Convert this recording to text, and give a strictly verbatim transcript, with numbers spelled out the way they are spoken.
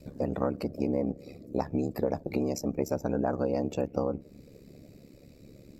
el rol que tienen las micro, las pequeñas empresas a lo largo y ancho de todo